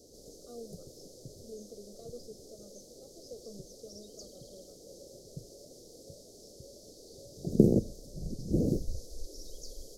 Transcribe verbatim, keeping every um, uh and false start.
Aún más, el intrincado sistema de escape se convirtió en un fracaso de mantenimiento.